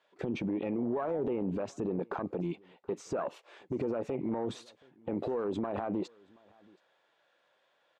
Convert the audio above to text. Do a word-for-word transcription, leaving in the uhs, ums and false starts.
contribute, and why are they invested in the company itself? Because I think most employers might have these